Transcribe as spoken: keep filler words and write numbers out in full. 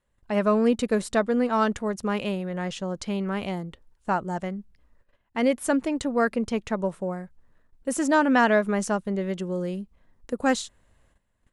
I have only to go stubbornly on towards my aim, and I shall attain my end, thought Levin. And it's something to work and take trouble for. This is not a matter of myself individually. The question